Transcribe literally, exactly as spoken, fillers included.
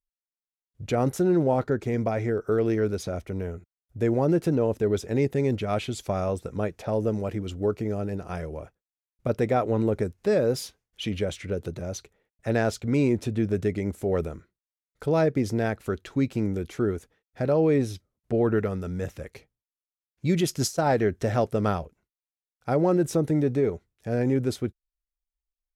Johnson and Walker came by here earlier this afternoon. They wanted to know if there was anything in Josh's files that might tell them what he was working on in Iowa. But they got one look at this, she gestured at the desk, and asked me to do the digging for them. Calliope's knack for tweaking the truth had always bordered on the mythic. You just decided to help them out. I wanted something to do, and I knew this would